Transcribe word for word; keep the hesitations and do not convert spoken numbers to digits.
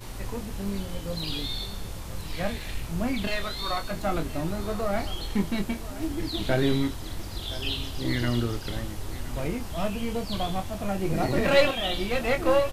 खुद जमीन में दोनों की यार मैं ड्राइवर थोड़ा कच्चा लगता हूँ मेरे को तो है चलिए ये राउंड और कराएंगे भाई आज ये तो थोड़ा सा पतला दिख रहा है ड्राइवर है ये देखो